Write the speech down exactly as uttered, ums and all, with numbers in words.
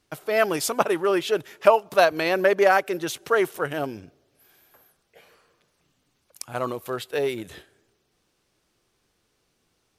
my family. Somebody really should help that man. Maybe I can just pray for him. I don't know first aid.